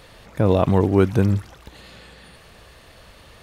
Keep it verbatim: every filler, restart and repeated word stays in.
Got a lot more wood than